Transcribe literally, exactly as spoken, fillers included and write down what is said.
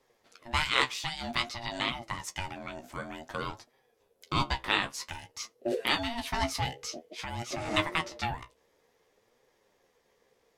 They actually invented a name that's getting one for me called Avocado Skate. I mean, it's really sweet. It's really sweet. I never got to do it.